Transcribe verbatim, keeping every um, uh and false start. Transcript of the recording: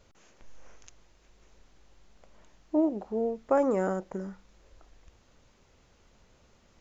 угу понятно